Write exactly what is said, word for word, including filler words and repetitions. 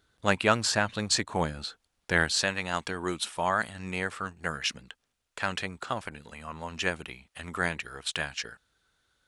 Like young sapling sequoias, they are sending out their roots far and near for nourishment, counting confidently on longevity and grandeur of stature.